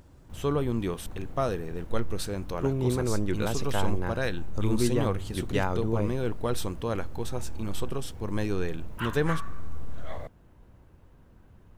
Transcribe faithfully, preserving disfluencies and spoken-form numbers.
Solo hay un Dios, el Padre, del cual proceden todas las cosas, y nosotros somos para Él, y un Señor, Jesucristo, por medio del cual son todas las cosas, y nosotros por medio de Él. Notemos